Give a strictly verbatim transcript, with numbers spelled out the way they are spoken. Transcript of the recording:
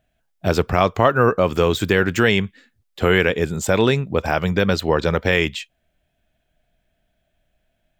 As a proud partner of those who dare to dream, Toyota isn't settling with having them as words on a page.